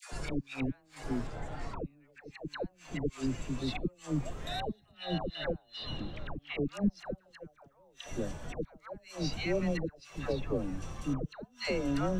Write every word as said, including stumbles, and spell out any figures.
Insieme della situazione,